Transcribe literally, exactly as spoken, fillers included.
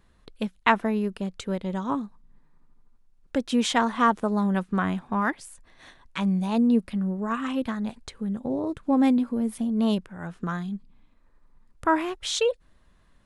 if ever you get to it at all. But you shall have the loan of my horse, and then you can ride on it to an old woman who is a neighbor of mine. Perhaps she